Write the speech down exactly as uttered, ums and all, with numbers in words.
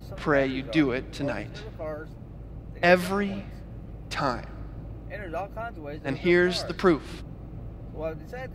pray you do it tonight. Every time. And here's the proof.